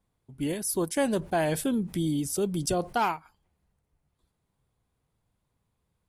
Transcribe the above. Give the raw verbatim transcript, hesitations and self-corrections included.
别所占的百分比则比较大。